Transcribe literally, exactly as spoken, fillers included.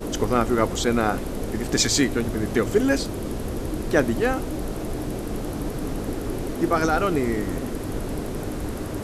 Σκορθώ να φύγω από σένα επειδή φταίς εσύ και όχι επειδή φταίει ο φίλες. Και αντιγιά η Παγλαρώνη